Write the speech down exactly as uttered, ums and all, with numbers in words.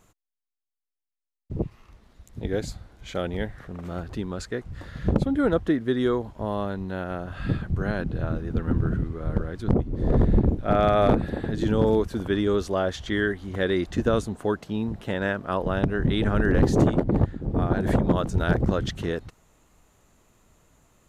Hey guys, Sean here from uh, Team Muskeg. So I'm doing an update video on uh, Brad, uh, the other member who uh, rides with me. Uh, as you know through the videos last year, he had a two thousand fourteen Can-Am Outlander eight hundred X T uh, and a few mods in that clutch kit.